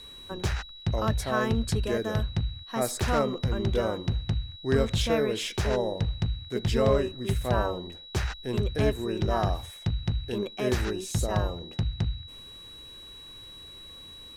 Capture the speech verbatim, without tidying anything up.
Our time together has come undone. We'll cherish all the joy we found in every laugh, in every sound.